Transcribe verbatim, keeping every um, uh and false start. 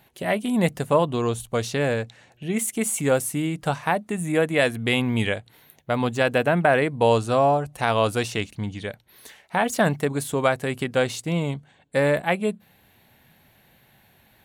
که اگه این اتفاق درست باشه ریسک سیاسی تا حد زیادی از بین میره و مجدداً برای بازار تقاضا شکل میگیره. هرچند طبق صحبتایی که داشتیم اگه